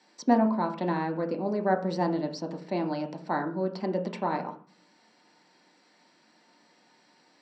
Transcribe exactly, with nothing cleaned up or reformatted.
Meadowcroft and I were the only representatives of the family at the farm who attended the trial.